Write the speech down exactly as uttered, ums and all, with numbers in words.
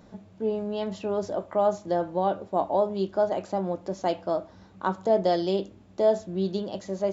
premiums rose across the board for all vehicles except motorcycles after the latest bidding exercise